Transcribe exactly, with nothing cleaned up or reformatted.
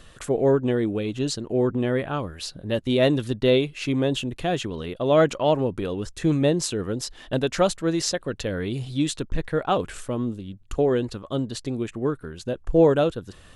for ordinary wages and ordinary hours, and at the end of the day she mentioned casually a large automobile with two men servants, and a trustworthy secretary used to pick her out from the torrent of undistinguished workers that poured out of the